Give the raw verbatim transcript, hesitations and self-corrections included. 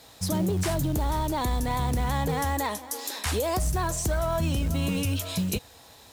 So let me tell you, na na na na na na. Yes, not so easy.